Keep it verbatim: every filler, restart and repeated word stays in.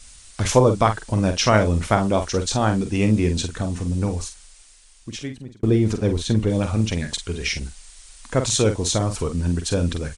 I followed back on their trail and found after a time that the Indians had come from the north, which leads me to believe that they were simply on a hunting expedition. Cut a circle southward and then returned to their